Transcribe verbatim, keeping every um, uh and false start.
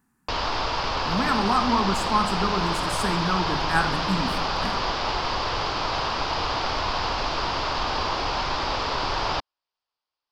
And we have a lot more responsibilities to say no than Adam and Eve.